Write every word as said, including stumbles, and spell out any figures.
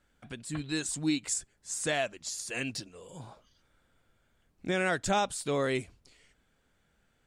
Happened to this week's Savage Sentinel. And in our top story,